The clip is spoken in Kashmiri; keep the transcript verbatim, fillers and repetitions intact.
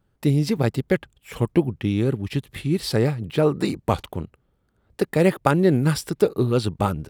تہنٛز وتہِ پیٹھ ژھۄٹک ڈھیر وٕچھتھ پھیرۍ سیاح جلدی پتھ کُن تہٕ کریکھ پننہ نستہٕ تہٕ ٲس بنٛد۔